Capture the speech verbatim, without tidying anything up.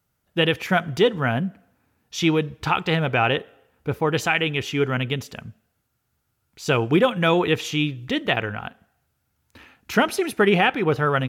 that if Trump did run, she would talk to him about it before deciding if she would run against him. So we don't know if she did that or not. Trump seems pretty happy with her running